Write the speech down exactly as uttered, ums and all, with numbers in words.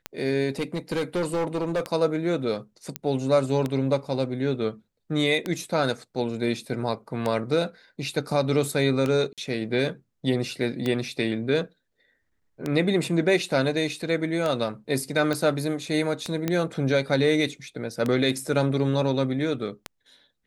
e, teknik direktör zor durumda kalabiliyordu. Futbolcular zor durumda kalabiliyordu. Niye? Üç tane futbolcu değiştirme hakkım vardı. İşte kadro sayıları şeydi, genişle, geniş değildi. Ne bileyim şimdi beş tane değiştirebiliyor adam. Eskiden mesela bizim şeyi maçını biliyorsun, Tuncay kaleye geçmişti mesela. Böyle ekstrem durumlar olabiliyordu.